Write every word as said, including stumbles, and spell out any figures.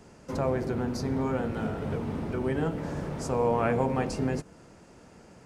Start with the men's single and uh, the, the winner. So I hope my teammates